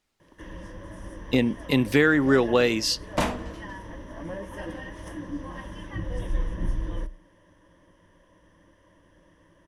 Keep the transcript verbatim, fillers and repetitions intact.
in in very real ways.